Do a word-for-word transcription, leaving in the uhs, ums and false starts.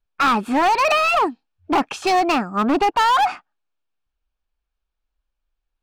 アズールレーン、ろくしゅうねんおめでとう。